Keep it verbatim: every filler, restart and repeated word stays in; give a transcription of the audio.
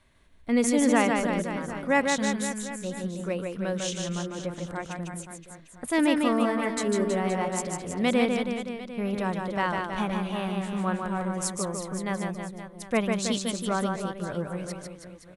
And as soon as I had put in my corrections, making great commotion among the different parchments, a semicolon or two that I have accidentally omitted, here he darted about, pen in hand, from one part of the scroll to another, spreading sheets of blotting paper over his